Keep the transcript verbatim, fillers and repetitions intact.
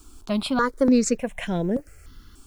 Don't you like the music of Carmen?